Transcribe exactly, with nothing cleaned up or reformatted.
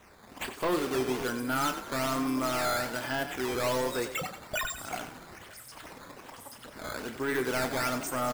Supposedly these are not from uh, the hatchery at all. They, uh, uh, the breeder that I got them from